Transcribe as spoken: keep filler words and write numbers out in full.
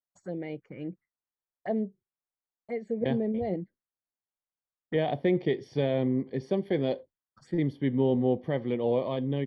they're making, and it's a win-win-win. Yeah. yeah, I think it's um, it's something that seems to be more and more prevalent, or I know